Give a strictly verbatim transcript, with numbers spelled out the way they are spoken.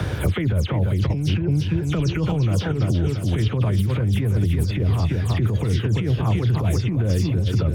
废的召回通知。那么之后呢，车主会收到一份电子的邮件哈，这个或者是电话或者短信的形式的